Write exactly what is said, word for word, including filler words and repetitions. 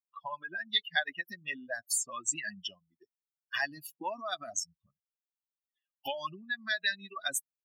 کاملا یک حرکت ملت سازی انجام میده. الفبا رو عوض میکنه. قانون مدنی رو از